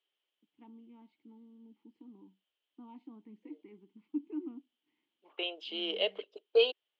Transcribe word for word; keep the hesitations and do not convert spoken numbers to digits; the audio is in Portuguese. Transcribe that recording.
Pra mim, eu acho que não, não funcionou. Não acho não, eu tenho certeza que não funcionou. Entendi. É, É porque tem